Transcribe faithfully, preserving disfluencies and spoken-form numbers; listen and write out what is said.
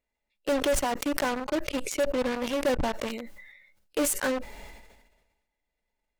इनके साथी काम को ठीक से पूरा नहीं कर पाते हैं। इस अंक